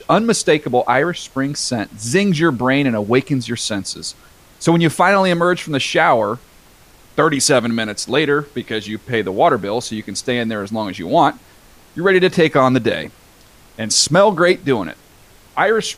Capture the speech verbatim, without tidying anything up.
unmistakable Irish Spring scent zings your brain and awakens your senses. So when you finally emerge from the shower, thirty-seven minutes later, because you pay the water bill so you can stay in there as long as you want, you're ready to take on the day. And smell great doing it. Irish